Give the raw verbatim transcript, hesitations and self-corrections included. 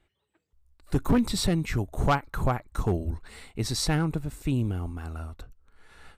The quintessential quack quack call is the sound of a female mallard.